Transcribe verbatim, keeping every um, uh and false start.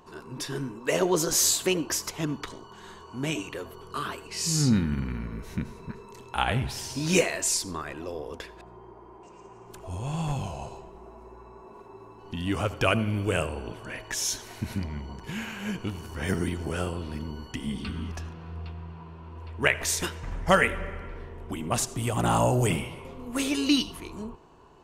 And, and there was a Sphinx temple made of ice. Hmm. Ice? Yes, my lord. Oh. You have done well, Rex. Very well indeed. Rex, hurry! We must be on our way. We're leaving?